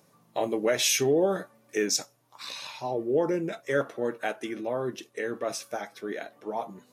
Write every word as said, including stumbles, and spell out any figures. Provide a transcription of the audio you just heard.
On the west shore is Hawarden Airport at the large Airbus factory at Broughton.